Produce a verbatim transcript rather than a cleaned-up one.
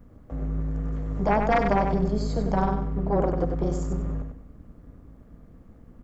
Да-да-да, иди сюда, города песня.